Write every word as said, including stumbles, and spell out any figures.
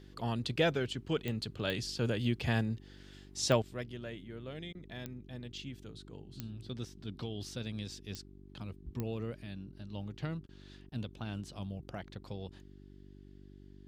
on together to put into place so that you can self-regulate your learning and, and achieve those goals. Mm, so this, the goal setting is, is kind of broader and, and longer term, and the plans are more practical.